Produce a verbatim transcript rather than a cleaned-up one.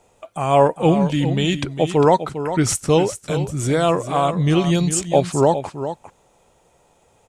are only made of a rock crystal, and there are millions of rock